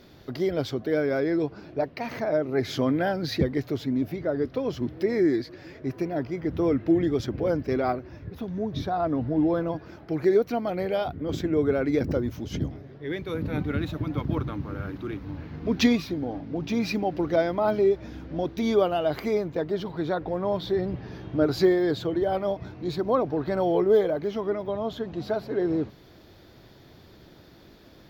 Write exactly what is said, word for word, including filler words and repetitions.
Aquí en la azotea de Aedo, la caja de resonancia que esto significa, que todos ustedes estén aquí, que todo el público se pueda enterar. Esto es muy sano, muy bueno, porque de otra manera no se lograría esta difusión. Eventos de esta naturaleza, ¿cuánto aportan para el turismo? Muchísimo, muchísimo, porque además le motivan a la gente, aquellos que ya conocen Mercedes Soriano, dicen, bueno, ¿por qué no volver? Aquellos que no conocen quizás se les...